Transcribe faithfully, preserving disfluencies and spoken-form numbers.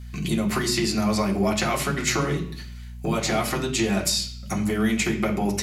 you know, preseason, I was like, watch out for Detroit, watch out for the Jets. I'm very intrigued by both